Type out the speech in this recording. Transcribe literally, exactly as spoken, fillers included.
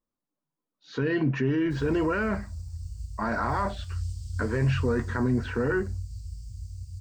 Seen Jeeves anywhere? I asked, eventually coming through.